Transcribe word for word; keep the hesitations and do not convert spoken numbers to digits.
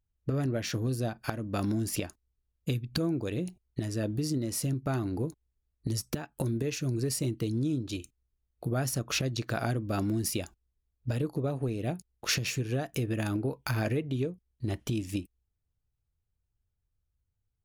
baba nibashohoza alubamu nsya. Ebitongore na za bizinesi empango nizita omu beshongoze sente nyingi kubaasa kushagika alubamu nsya. Bari kubahwera kushashurira ebirango aha radio na T V.